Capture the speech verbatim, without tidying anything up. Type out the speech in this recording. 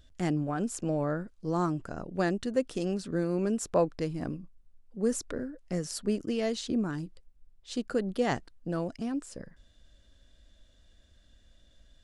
And once more Lanka went to the king's room and spoke to him. Whisper as sweetly as she might, she could get no answer.